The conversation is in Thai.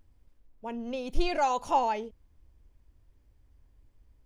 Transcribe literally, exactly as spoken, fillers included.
วันนี้ที่รอคอย